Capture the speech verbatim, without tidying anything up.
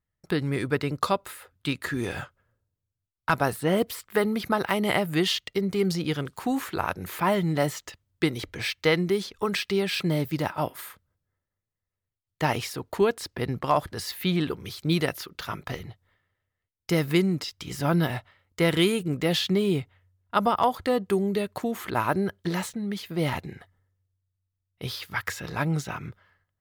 mir über den Kopf, die Kühe. Aber selbst wenn mich mal eine erwischt, indem sie ihren Kuhfladen fallen lässt, bin ich beständig und stehe schnell wieder auf. Da ich so kurz bin, braucht es viel, um mich niederzutrampeln. Der Wind, die Sonne, der Regen, der Schnee, aber auch der Dung der Kuhfladen lassen mich werden. Ich wachse langsam,